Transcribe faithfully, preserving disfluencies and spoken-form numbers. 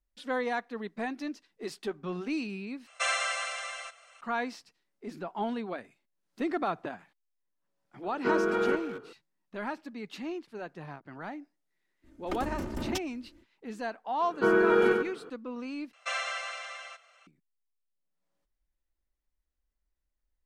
The very act of repentance is to believe Christ is the only way. Think about that. What has to change? There has to be a change for that to happen, right? Well, what has to change is that all the stuff you used to believe